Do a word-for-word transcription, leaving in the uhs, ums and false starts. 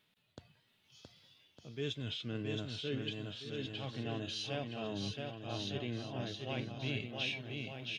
A businessman in a suit is talking on his cell phone, sitting on a white beach.